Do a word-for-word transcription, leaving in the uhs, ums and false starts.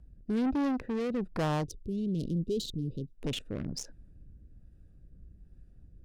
The Indian creative gods Brahma and Vishnu had fish forms.